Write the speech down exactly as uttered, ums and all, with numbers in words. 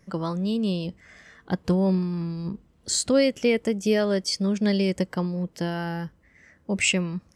волнений о том, стоит ли это делать, нужно ли это кому-то. В общем,